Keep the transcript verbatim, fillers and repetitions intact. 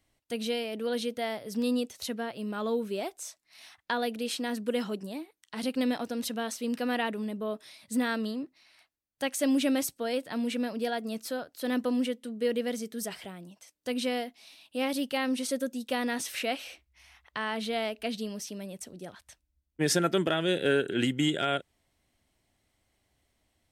Takže je důležité změnit třeba i malou věc, ale když nás bude hodně a řekneme o tom třeba svým kamarádům nebo známým, tak se můžeme spojit a můžeme udělat něco, co nám pomůže tu biodiverzitu zachránit. Takže já říkám, že se to týká nás všech a že každý musíme něco udělat. Mně se na tom právě e, líbí a